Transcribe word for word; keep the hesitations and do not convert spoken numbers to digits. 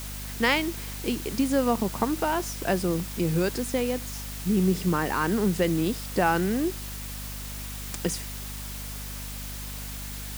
Nein, diese Woche kommt was. Also ihr hört es ja jetzt, nehme ich mal an. Und wenn nicht, dann ist